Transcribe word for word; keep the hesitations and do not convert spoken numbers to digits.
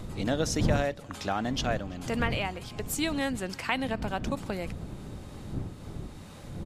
innere Sicherheit und klaren Entscheidungen. Denn mal ehrlich, Beziehungen sind keine Reparaturprojekte.